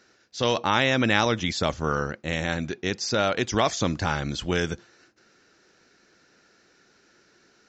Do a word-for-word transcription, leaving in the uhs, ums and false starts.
So I am an allergy sufferer, and it's uh, it's rough sometimes with